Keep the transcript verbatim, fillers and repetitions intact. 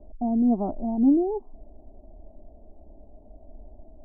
any of our enemies.